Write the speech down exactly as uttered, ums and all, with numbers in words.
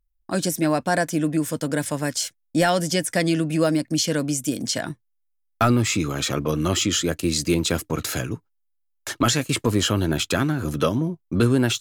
Ojciec miał aparat i lubił fotografować. Ja od dziecka nie lubiłam, jak mi się robi zdjęcia. A nosiłaś albo nosisz jakieś zdjęcia w portfelu? Masz jakieś powieszone na ścianach, w domu? Były na ścianach?